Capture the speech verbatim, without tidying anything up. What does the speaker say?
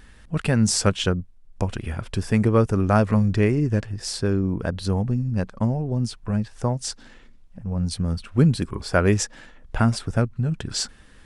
What can such a body have to think about the livelong day that is so absorbing that all one's bright thoughts and one's most whimsical sallies pass without notice?